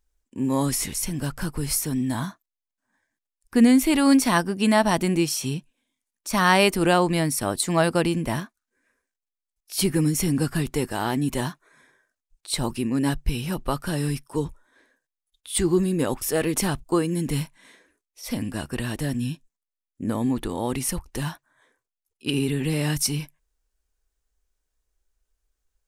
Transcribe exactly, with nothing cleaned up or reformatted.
무엇을 생각하고 있었나? 그는 새로운 자극이나 받은 듯이 자아에 돌아오면서 중얼거린다. 지금은 생각할 때가 아니다. 저기 문 앞에 협박하여 있고 죽음이 멱살을 잡고 있는데 생각을 하다니 너무도 어리석다. 일을 해야지.